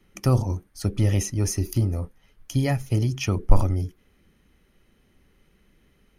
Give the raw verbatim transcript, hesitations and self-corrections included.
Viktoro, sopiris Josefino, kia feliĉo por mi!